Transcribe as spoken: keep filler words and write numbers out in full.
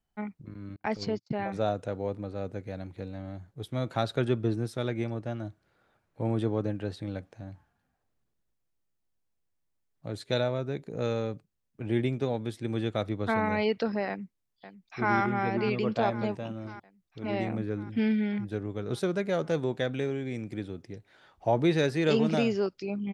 हाँ, हम्म, अच्छा तो अच्छा। मज़ा आता है, बहुत मज़ा आता है कैरम खेलने में। उसमें खासकर जो बिजनेस वाला गेम होता है ना, वो मुझे बहुत इंटरेस्टिंग लगता है। और इसके अलावा देख, रीडिंग तो ऑब्वियसली मुझे काफ़ी पसंद हाँ है। ये तो है। तो हाँ रीडिंग हाँ, कभी भी मेरे को रीडिंग तो टाइम आपने मिलता है ना, तो है। रीडिंग में हम्म जल्द हम्म। जरूर करता हूँ। उससे पता है क्या होता है, वोकेबलरी भी इंक्रीज होती है। हॉबीज ऐसी रखो ना, इंक्रीज होती है।